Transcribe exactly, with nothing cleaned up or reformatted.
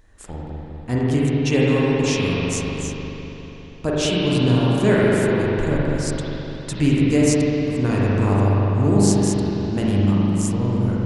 for and give general assurances. But she was now very fully purposed to be the guest of neither brother nor sister many months longer.